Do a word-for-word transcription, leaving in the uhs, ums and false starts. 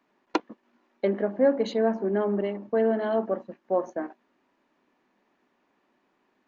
El trofeo que lleva su nombre fue donado por su esposa.